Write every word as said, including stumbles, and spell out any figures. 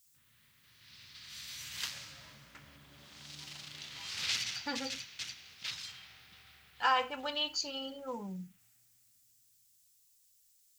Ai, que bonitinho.